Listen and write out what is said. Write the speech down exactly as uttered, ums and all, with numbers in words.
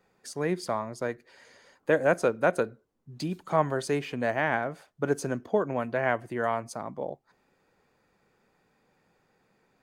slave songs. Like there, that's a that's a deep conversation to have, but it's an important one to have with your ensemble.